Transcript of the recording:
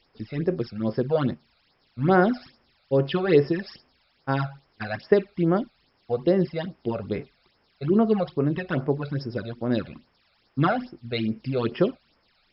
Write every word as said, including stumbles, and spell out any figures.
coeficiente pues no se pone, más ocho veces a a la séptima potencia por b. El uno como exponente tampoco es necesario ponerlo. Más veintiocho